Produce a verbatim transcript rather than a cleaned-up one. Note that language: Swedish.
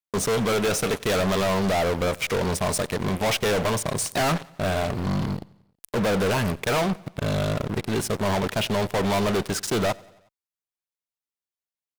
Och så började jag selektera mellan dem där och började förstå någonstans, okay, men var ska jag jobba någonstans? Ja. Um, och började ranka dem, uh, vilket visar att man har väl kanske någon form av analytisk sida.